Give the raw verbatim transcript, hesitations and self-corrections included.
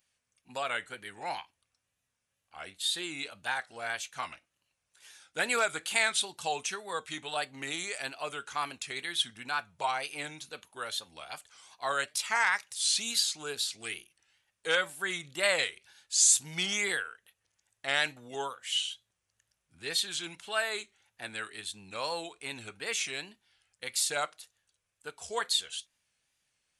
but I could be wrong. I see a backlash coming. Then you have the cancel culture, where people like me and other commentators who do not buy into the progressive left are attacked ceaselessly every day, smeared, and worse. This is in play, and there is no inhibition except the court system.